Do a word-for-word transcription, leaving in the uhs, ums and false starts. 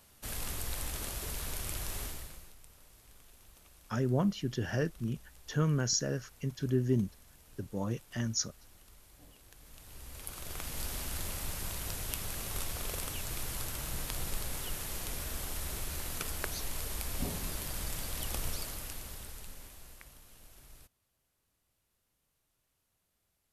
"I want you to help me turn myself into the wind," the boy answered.